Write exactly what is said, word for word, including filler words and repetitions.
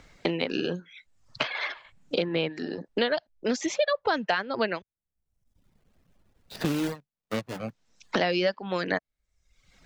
en el, en el, no era, no sé si era un pantano, bueno, Sí. Ujú. la vida como en